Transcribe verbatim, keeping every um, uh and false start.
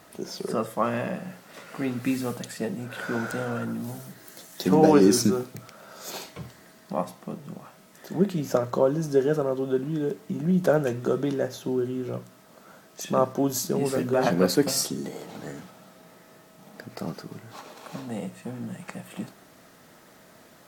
Så dat fra Greenpeace og taxiani que eu tenho animal. Tourisme. Non, c'est pas ouais. Tu vois qu'il s'en calisse de reste en autour de lui là. Et lui il tente de gober la souris genre. Il se met en position. J'aimerais ça qu'il se lève, man. Comme tantôt là. Comme dans les films avec la flûte.